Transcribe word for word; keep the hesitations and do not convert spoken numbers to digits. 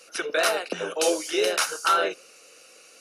to back. Oh yeah, I